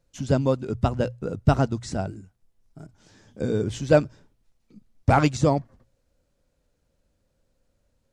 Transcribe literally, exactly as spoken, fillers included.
sous un mode paradoxal. Euh, sous un, par exemple,